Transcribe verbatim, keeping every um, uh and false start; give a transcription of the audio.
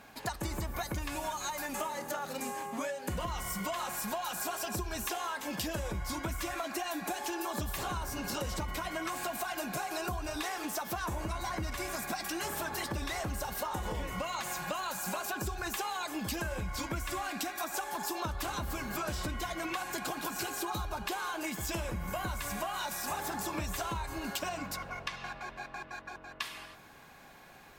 Doch diese Battle nur einen weiteren Win. Was, was, was, was sollst du mir sagen, Kind? Du bist jemand, der im Battle nur so Phrasen trifft. Hab keine Lust auf einen Bengel ohne Lebenserfahrung. Alleine dieses Battle ist für dich eine Lebenserfahrung. Was, was, was sollst du mir sagen, Kind? Du bist so ein Kind, was ab und zu mal Tafel wischt. In deinem Mathe-Grundkurs kriegst du aber gar nichts hin. Was, was, was sollst du mir sagen, Kind?